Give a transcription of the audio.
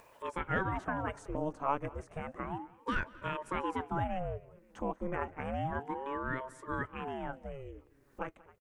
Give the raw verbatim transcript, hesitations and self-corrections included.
He's an overall like small target this campaign. Yeah. And so he's avoiding talking about any of the neurons or any of the like